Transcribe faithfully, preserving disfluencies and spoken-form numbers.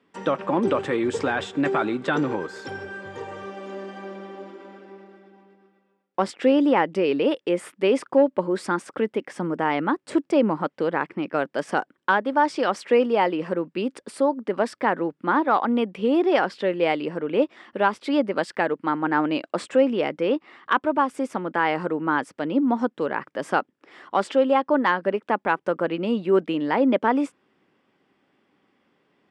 Dot come dot A you slash Nepali जानुहोस्। Australia डेले yes देशको बहुसांस्कृतिक समुदायमा छुट्टै महत्त्व राख्ने गर्दछ। आदिवासी अस्ट्रेलियालीहरू बीच शोक दिवसका रूपमा र अन्य धेरै अस्ट्रेलियालीहरूले राष्ट्रिय दिवसका रूपमा मनाउने अस्ट्रेलिया डे आप्रवासी समुदायहरू माझ पनि महत्त्व राख्दछ। अस्ट्रेलियाको नागरिकता प्राप्त गरिने यो दिनलाई नेपाली